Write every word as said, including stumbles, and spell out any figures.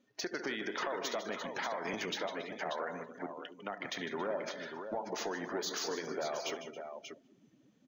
typically the car would stop making power, the engine would stop making power and would not continue to rev long before you'd risk flooding the valves or